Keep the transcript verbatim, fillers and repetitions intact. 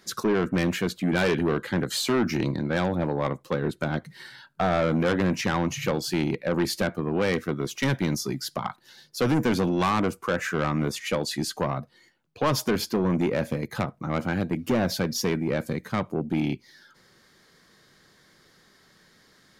It's clear of Manchester United, who are kind of surging, and they'll have a lot of players back. Um, they're going to challenge Chelsea every step of the way for this Champions League spot. So I think there's a lot of pressure on this Chelsea squad. Plus, they're still in the F A Cup. Now, if I had to guess, I'd say the F A Cup will be